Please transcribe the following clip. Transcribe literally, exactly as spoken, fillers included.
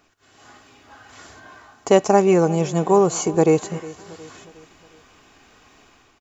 ты отравила нежный голос сигаретой